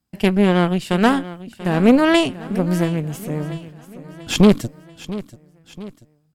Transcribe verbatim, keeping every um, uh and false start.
כבירה ראשונה, תאמינו לי, גם זה מניסיון. שנית, שנית, שנית.